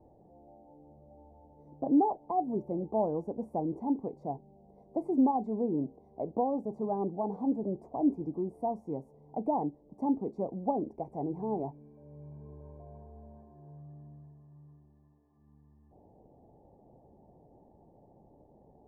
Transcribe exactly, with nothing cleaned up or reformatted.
But not everything boils at the same temperature. This is margarine. It boils at around one hundred twenty degrees Celsius. Again, the temperature won't get any higher.